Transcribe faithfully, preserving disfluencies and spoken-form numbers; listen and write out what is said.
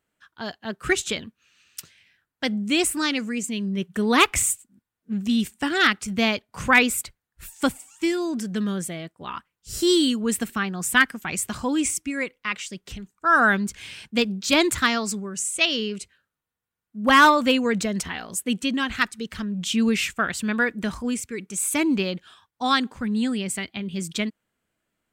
a, a Christian. But this line of reasoning neglects the fact that Christ fulfilled the Mosaic law. He was the final sacrifice. The Holy Spirit actually confirmed that Gentiles were saved while they were Gentiles. They did not have to become Jewish first. Remember, the Holy Spirit descended on Cornelius and his Gentile